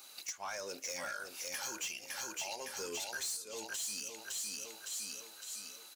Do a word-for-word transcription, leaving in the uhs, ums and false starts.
Trial and error, coaching, coaching, all of those are so key, key, key, key.